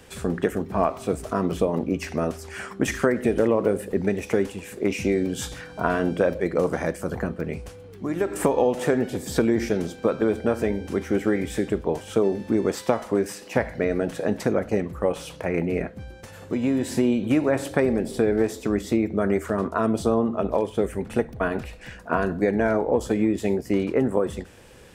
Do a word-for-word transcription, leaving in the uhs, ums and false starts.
from different parts of Amazon each month, which created a lot of administrative issues and a big overhead for the company. We looked for alternative solutions, but there was nothing which was really suitable, so we were stuck with check payment until I came across Payoneer. We use the U S payment service to receive money from Amazon and also from ClickBank, and we are now also using the invoicing